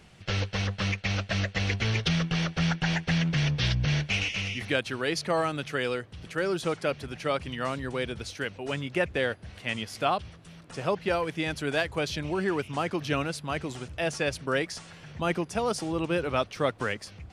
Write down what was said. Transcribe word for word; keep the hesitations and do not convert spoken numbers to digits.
You've got your race car on the trailer, the trailer's hooked up to the truck, and you're on your way to the strip. But when you get there, can you stop? To help you out with the answer to that question, we're here with Michael Jonas. Michael's with S S Brakes. Michael, tell us a little bit about truck brakes.